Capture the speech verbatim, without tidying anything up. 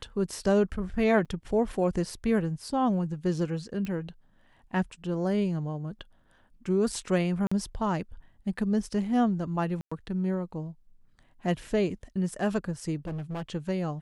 who had stood prepared to pour forth his spirit in song when the visitors entered, after delaying a moment, drew a strain from his pipe and commenced a hymn that might have worked a miracle, had faith and its efficacy been of much avail.